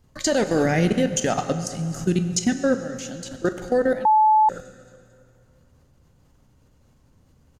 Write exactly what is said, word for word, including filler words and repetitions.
Worked at a variety of jobs, including timber merchant, reporter, and